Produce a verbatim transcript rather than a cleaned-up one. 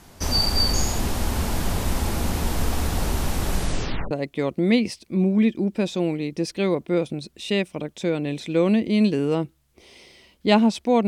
Der er gjort mest muligt upersonlige, det skriver Børsens chefredaktør Niels Lunde i en leder. Jeg har spurgt